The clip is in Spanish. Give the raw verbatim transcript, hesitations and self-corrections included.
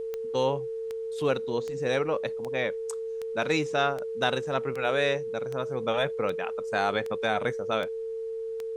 todos suertudos sin cerebro, es como que da risa, da risa la primera vez, da risa la segunda vez, pero ya la tercera vez no te da risa, ¿sabes?